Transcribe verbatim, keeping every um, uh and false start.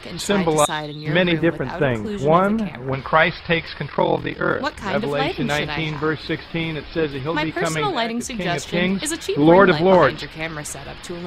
symbolize many different things. One, when Christ takes control of the earth. What kind Revelation of lighting nineteen, verse sixteen, it says that he'll My be coming as King of Kings, is a cheap Lord of Lords. Your camera setup to